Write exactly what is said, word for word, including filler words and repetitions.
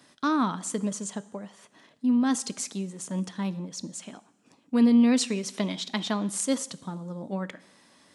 "Ah," said Missus Hepworth, "you must excuse this untidiness, Miss Hale. When the nursery is finished, I shall insist upon a little order."